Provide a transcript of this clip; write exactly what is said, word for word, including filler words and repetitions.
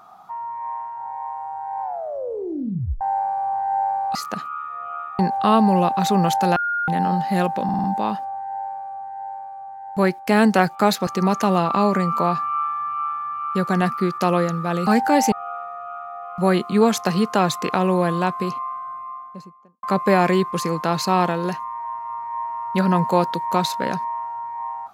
Aamulla asunnosta lähteminen on helpompaa. Voi kääntää kasvotti matalaa aurinkoa, joka näkyy talojen väliin. Aikaisin voi juosta hitaasti alueen läpi ja sitten kapeaa riippusiltaa saarelle, johon on koottu kasveja.